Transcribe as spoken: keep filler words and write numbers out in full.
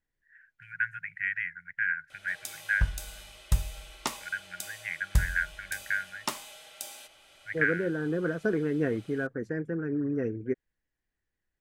Tôi đang dự định thế để với cả phần này tôi đang tôi đang muốn nhảy tầng mười làm tương đương cao ấy. Rồi vấn đề là nếu mà đã xác định là nhảy thì là phải xem xem là nhảy việc